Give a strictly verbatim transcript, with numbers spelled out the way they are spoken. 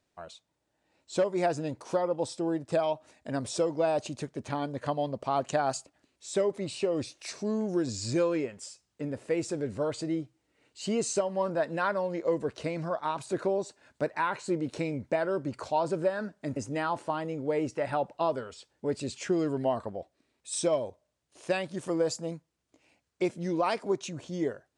Sophie has an incredible story to tell, and I'm so glad she took the time to come on the podcast. Sophie shows true resilience in the face of adversity. She is someone that not only overcame her obstacles, but actually became better because of them and is now finding ways to help others, which is truly remarkable. So, thank you for listening. If you like what you hear,